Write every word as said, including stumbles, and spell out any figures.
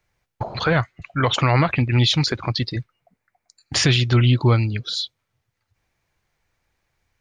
Au contraire, lorsque l'on remarque une diminution de cette quantité, il s'agit d'oligoamnios.